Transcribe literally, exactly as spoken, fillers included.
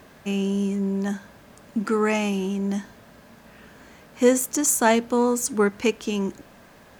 Grain, grain. His disciples were picking